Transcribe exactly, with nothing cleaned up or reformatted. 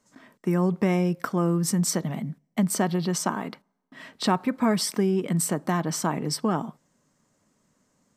the Old Bay, cloves, and cinnamon, and set it aside. Chop your parsley and set that aside as well.